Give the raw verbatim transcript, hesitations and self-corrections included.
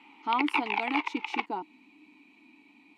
हांव संगणक शिक्षिका.